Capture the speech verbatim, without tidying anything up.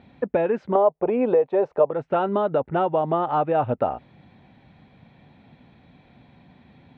પેરિસમાં પ્રી લેચેસ કબ્રસ્તાનમાં દફનાવવામાં આવ્યા હતા.